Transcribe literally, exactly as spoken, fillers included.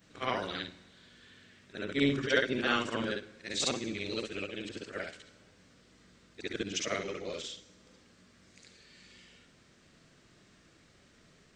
power line, and a beam projecting down from it, and something being lifted up into the craft. It didn't describe what it was.